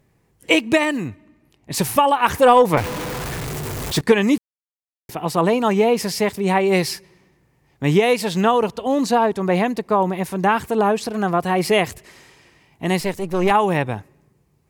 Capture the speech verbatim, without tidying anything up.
Ik ben. En ze vallen achterover. Ze kunnen niet als alleen al Jezus zegt wie hij is. Maar Jezus nodigt ons uit om bij hem te komen en vandaag te luisteren naar wat hij zegt. En hij zegt, ik wil jou hebben.